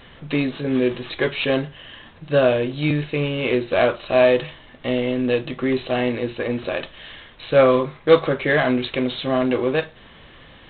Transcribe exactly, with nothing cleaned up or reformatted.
these in the description. The U thingy is the outside, and the degree sign is the inside. So, real quick here, I'm just going to surround it with it.